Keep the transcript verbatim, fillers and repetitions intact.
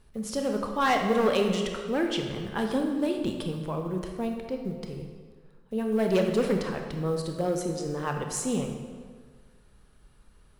Instead of a quiet, middle-aged clergyman, a young lady came forward with frank dignity. A young lady of a different type to most of those he was in the habit of seeing.